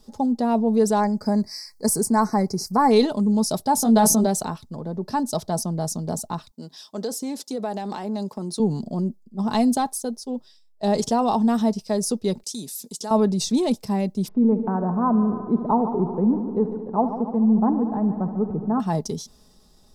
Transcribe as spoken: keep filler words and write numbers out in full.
Punkt da, wo wir sagen können, das ist nachhaltig, weil, und du musst auf das und das und das achten oder du kannst auf das und das und das achten. Und das hilft dir bei deinem eigenen Konsum. Und noch ein Satz dazu. Ich glaube, auch Nachhaltigkeit ist subjektiv. Ich glaube, die Schwierigkeit, die viele gerade haben, ich auch übrigens, ist rauszufinden, wann ist eigentlich was wirklich nachhaltig.